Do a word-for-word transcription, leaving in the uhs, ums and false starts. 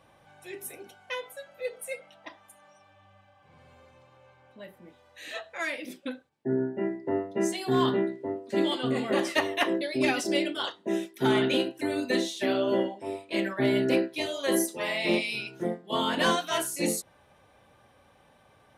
Boots and cats and boots and cats. Play for me. Alright. Sing along. You won't know the words. Here we go. We just made them up. Punning through the show in a ridiculous way. One of us is...